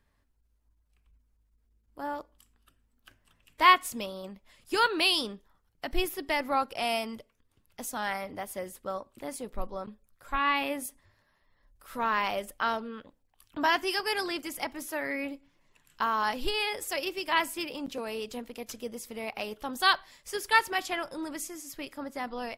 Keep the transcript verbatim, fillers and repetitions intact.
Well, that's mean. You're mean. A piece of bedrock and a sign that says, well, there's your problem. Cries. Cries. Um, but I think I'm going to leave this episode uh, here. So if you guys did enjoy it, don't forget to give this video a thumbs up. Subscribe to my channel and leave a super sweet comment down below.